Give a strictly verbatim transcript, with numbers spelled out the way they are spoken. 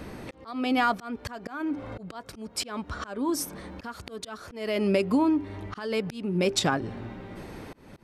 ամենավանդական ու բաթմությամբ հարուստ քաղտոջախներեն մեգուն հալեբի մեջալ։